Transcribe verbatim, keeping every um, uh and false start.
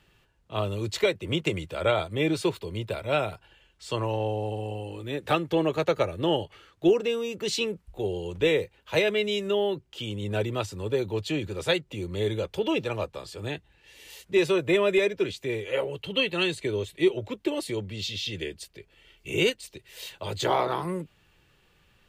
あの、打ち返って見てみたら、メールソフトを見たら、その、ね、担当の方からのゴールデンウィーク進行で早めに納期になりますのでご注意くださいっていうメールが届いてなかったんですよね。で、それ電話でやり取りして、え、届いてないんですけど、え、送ってますよ、ビーシーシー で、つって。えつって。あ、じゃあなん